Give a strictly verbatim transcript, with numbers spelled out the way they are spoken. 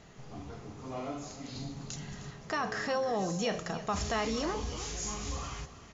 Как hello, детка, повторим.